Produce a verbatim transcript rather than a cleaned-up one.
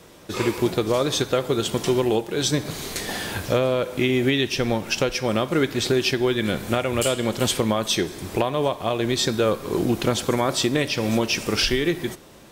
tri puta dvadeset, tako da smo tu vrlo oprezni i vidjet ćemo šta ćemo napraviti sljedeće godine. Naravno, radimo transformaciju planova, ali mislim da u transformaciji nećemo moći proširiti.